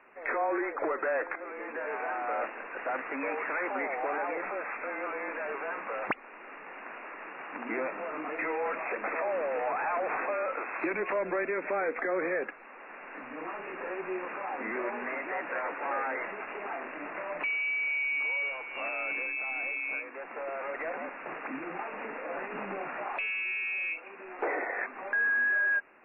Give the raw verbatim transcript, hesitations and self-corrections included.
Charlie, Quebec. Uh, something X-ray, please call again. Yeah. George four, Alpha. Uniform Radio five, go ahead. Unit five. Call of uh, Delta X-ray, that's uh, Roger.